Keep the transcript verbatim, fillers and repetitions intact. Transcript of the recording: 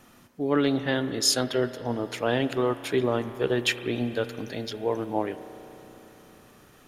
Worlingham is centred on a triangular tree-lined village green that contains a war memorial.